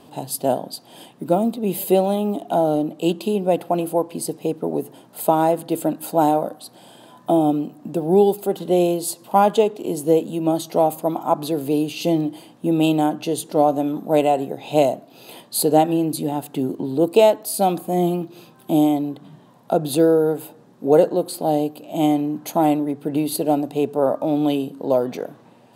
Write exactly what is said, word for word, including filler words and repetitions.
pastels. You're going to be filling an eighteen by twenty-four piece of paper with five different flowers. Um, the rule for today's project is that you must draw from observation. You may not just draw them right out of your head. So that means you have to look at something and observe what it looks like and try and reproduce it on the paper, only larger.